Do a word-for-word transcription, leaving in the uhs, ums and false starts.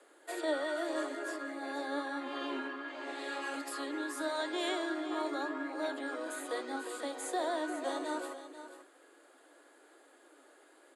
Bütün zalim olanları sen affetsen ben affetmem.